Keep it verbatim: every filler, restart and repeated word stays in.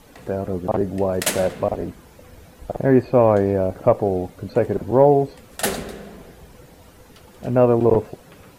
down over the big wide fat body. There you saw a uh, couple consecutive rolls. Another little